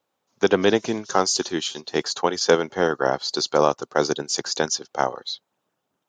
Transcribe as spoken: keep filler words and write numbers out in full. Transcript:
The Dominican Constitution takes twenty-seven paragraphs to spell out the president's extensive powers.